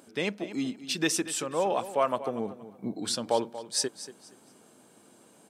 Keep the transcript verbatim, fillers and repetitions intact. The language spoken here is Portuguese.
tempo e te decepcionou a forma como o São Paulo se